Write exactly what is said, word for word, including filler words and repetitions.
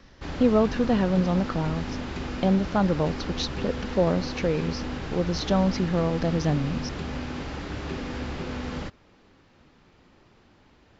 He rode through the heavens on the clouds, and the thunderbolts which split the forest trees were the stones he hurled at his enemies.